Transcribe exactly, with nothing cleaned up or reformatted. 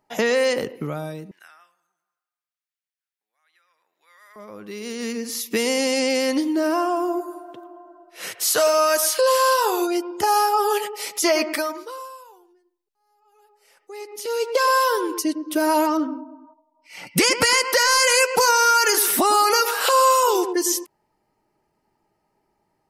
head right now, while your world is spinning out. So slow it down, take a moment. We're too young to drown. Deep and dirty waters full of hope.